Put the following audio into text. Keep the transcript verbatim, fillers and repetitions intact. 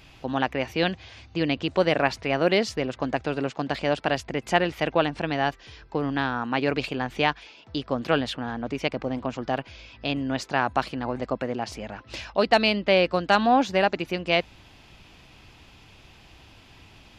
como la creación de un equipo de rastreadores de los contactos de los contagiados para estrechar el cerco a la enfermedad con una mayor vigilancia y control. Es una noticia que pueden consultar en nuestra página web de COPE de la Sierra. Hoy también te contamos de la petición que ha